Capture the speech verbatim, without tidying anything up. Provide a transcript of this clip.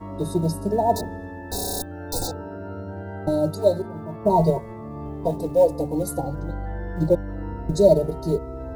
tessuto stellato. Eh, tu hai ricontattato qualche volta come Starkey di Cogere, perché